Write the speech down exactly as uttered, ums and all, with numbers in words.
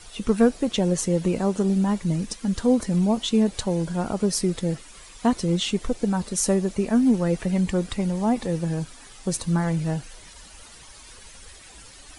She provoked the jealousy of the elderly magnate, and told him what she had told her other suitor. That is, she put the matter so that the only way for him to obtain a right over her was to marry her.